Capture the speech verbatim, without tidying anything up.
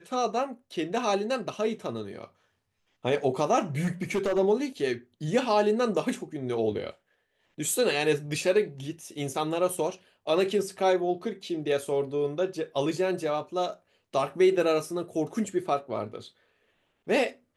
kötü adam kendi halinden daha iyi tanınıyor. Hani o kadar büyük bir kötü adam oluyor ki iyi halinden daha çok ünlü oluyor. Düşünsene yani dışarı git insanlara sor. Anakin Skywalker kim diye sorduğunda ce- alacağın cevapla Darth Vader arasında korkunç bir fark vardır. Ve